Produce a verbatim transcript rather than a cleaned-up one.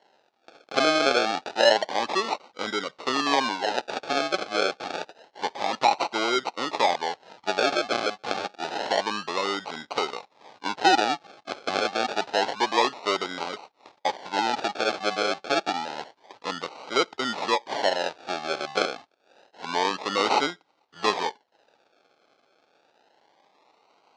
minimum twelve ounces, and then a premium lock canvas wall for compact storage and travel. The local bed comes with seven blades in total, including a five-inch replaceable blade serving knife, a three-inch replaceable blade taping knife, and a slip and zip saw for the bed. For more information, visit